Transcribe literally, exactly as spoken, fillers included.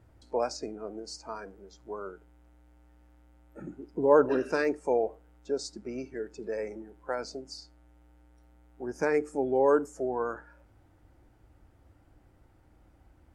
blessing on this time in His Word. Lord, we're thankful just to be here today in Your presence. We're thankful, Lord, for